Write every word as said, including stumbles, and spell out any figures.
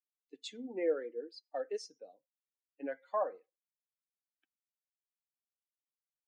The two narrators are Isabel and Arcaria.